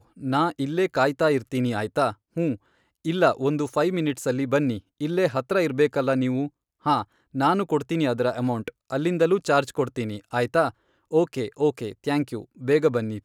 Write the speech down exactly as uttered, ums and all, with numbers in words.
ನಾ ಇಲ್ಲೇ ಕಾಯ್ತಾ ಇರ್ತೀನಿ ಆಯ್ತಾ ಹೂಂ ಇಲ್ಲ ಒಂದು ಫೈವ್ ಮಿನಿಟ್ಸಲ್ಲಿ ಬನ್ನಿ ಇಲ್ಲೇ ಹತ್ರ ಇರ್ಬೇಕಲ್ಲ ನೀವು ಹಾಂ ನಾನು ಕೊಡ್ತೀನಿ ಅದರ ಅಮೌಂಟ್ ಅಲ್ಲಿಂದಲೂ ಚಾರ್ಜ್ ಕೊಡ್ತೀನಿ ಆಯ್ತಾ ಓಕೆ ಓಕೆ ತ್ಯಾಂಕ್ಯೂ ಬೇಗ ಬನ್ನಿ.